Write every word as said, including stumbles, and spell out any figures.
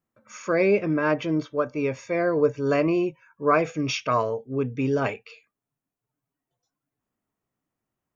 Frey imagines what the affair with Leni Riefenstahl would be like.